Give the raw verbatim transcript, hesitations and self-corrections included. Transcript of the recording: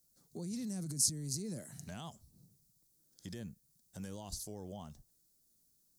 Well, he didn't have a good series either. No, he didn't. And they lost four one.